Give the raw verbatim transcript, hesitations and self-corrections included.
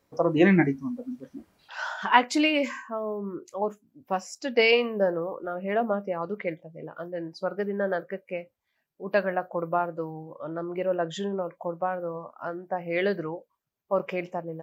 తర్వాత ಏನೇ ನಡೀತು ಅಂತ ಬಿಸ್ನೆಸ್ ಆಕ್ಚುಲಿ ಅವ್ರ ಫಸ್ಟ್ ಡೇ ಇಂದನು ನಾವು ಹೇಳೋ ಮಾತು ಯಾವುದು ಕೇಳ್ತಾ ಇಲ್ಲ. ಅಂದ್ರೆ ಸ್ವರ್ಗದಿಂದ ನರಕಕ್ಕೆ ಊಟಗಳನ್ನ ಕೊಡಬಾರ್ದು, ನಮ್ಗಿರೋ ಲಕ್ಸುರಿ ಅವ್ರು ಕೊಡಬಾರ್ದು ಅಂತ ಹೇಳಿದ್ರು ಅವ್ರು ಕೇಳ್ತಾ ಇರ್ಲಿಲ್ಲ.